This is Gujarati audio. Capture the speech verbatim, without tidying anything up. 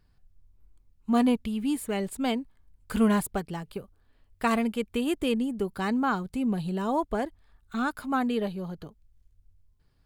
મને ટીવી સેલ્સમેન ઘૃણાસ્પદ લાગ્યો કારણ કે તે તેની દુકાનમાં આવતી મહિલાઓ પર આંખ માંડી રહ્યો હતો.